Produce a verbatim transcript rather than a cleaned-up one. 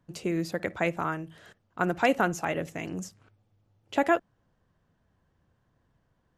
to CircuitPython on the Python side of things, check out